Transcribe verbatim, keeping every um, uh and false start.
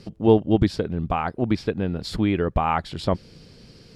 we'll we'll be sitting in box. We'll be sitting in a suite or a box or something.